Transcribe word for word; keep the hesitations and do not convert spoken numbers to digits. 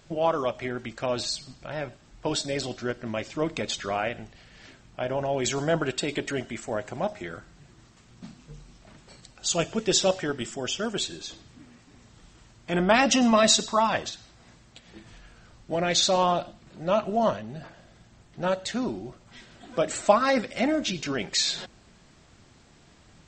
water up here because I have postnasal drip and my throat gets dry, and I don't always remember to take a drink before I come up here. So I put this up here before services. And imagine my surprise when I saw not one, not two, but five energy drinks